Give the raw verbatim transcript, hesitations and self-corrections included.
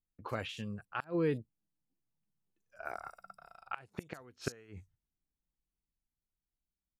question, I would, uh, I think I would say